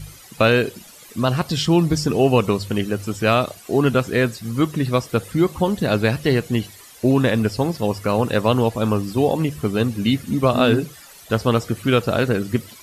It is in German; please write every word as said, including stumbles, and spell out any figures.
Weil man hatte schon ein bisschen Overdose, finde ich, letztes Jahr, ohne dass er jetzt wirklich was dafür konnte. Also er hat ja jetzt nicht ohne Ende Songs rausgehauen, er war nur auf einmal so omnipräsent, lief überall, mhm. dass man das Gefühl hatte, Alter, es gibt